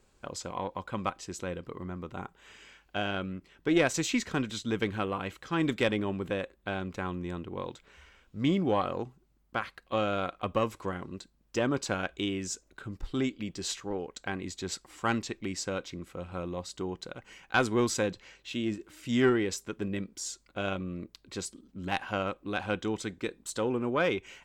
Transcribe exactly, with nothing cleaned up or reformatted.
Elsa. I'll, I'll come back to this later, but remember that. Um, but yeah, so she's kind of just living her life, kind of getting on with it um, down in the underworld. Meanwhile, back uh, above ground, Demeter is completely distraught and is just frantically searching for her lost daughter. As Will said, she is furious that the nymphs um, just let her let her daughter get stolen away,